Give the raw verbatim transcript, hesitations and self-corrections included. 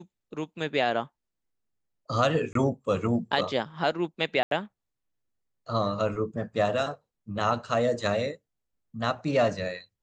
रूप में प्यारा। हर रूप रूप अच्छा, हर रूप में प्यारा। हाँ, हर रूप में प्यारा। ना खाया जाए ना पिया जाए।